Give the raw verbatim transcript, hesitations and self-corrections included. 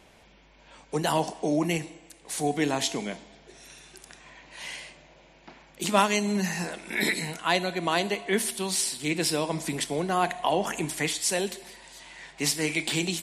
und auch ohne Vorbelastungen. Ich war in einer Gemeinde öfters, jedes Jahr am Pfingstmontag, auch im Festzelt. Deswegen kenne ich